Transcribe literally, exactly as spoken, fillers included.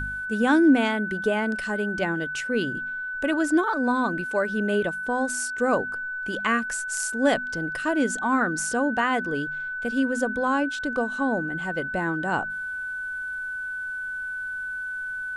The young man began cutting down a tree, but it was not long before he made a false stroke. The axe slipped and cut his arm so badly that he was obliged to go home and have it bound up.